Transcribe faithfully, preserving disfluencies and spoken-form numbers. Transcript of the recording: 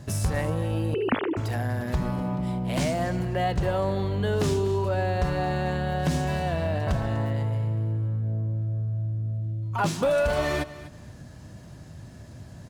the same time, and I don't know why. I burn